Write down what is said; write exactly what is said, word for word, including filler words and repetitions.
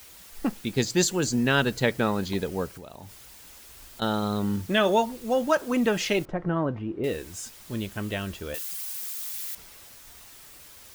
because this was not a technology that worked well. Um, no, well, well, what window shade technology is, when you come down to it?